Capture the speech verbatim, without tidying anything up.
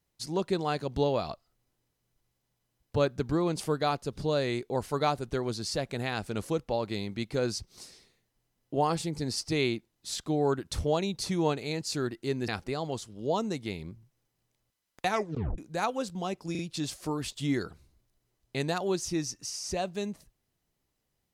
It's looking like a blowout. But the Bruins forgot to play or forgot that there was a second half in a football game because Washington State scored twenty-two unanswered in the half. They almost won the game. That, that was Mike Leach's first year, and that was his seventh